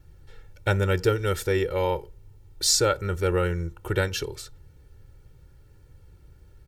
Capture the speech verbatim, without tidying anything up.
And then I don't know if they are certain of their own credentials.